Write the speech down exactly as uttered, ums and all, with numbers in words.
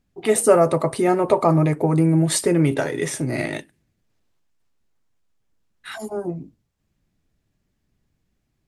オーケストラとかピアノとかのレコーディングもしてるみたいですね。はい。